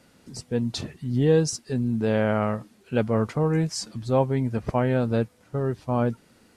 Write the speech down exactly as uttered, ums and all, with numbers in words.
spent years in their laboratories observing the fire that purified